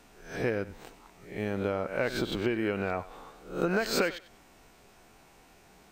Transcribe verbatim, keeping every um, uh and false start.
ahead and uh, exit the video now. The next section